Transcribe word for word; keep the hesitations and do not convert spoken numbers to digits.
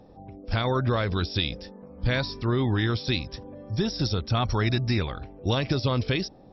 power driver seat, pass-through rear seat. This is a top-rated dealer. Like us on Facebook.